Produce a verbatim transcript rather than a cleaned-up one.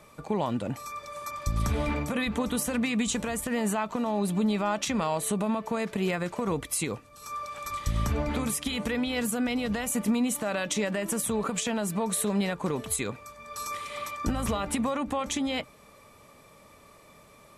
u London. Prvi put u Srbiji biće predstavljen zakon o uzbunjivačima, osobama koje prijave korupciju. Turski premijer zamenio deset ministara čija deca su uhapšena zbog sumnji na korupciju. Na Zlatiboru počinje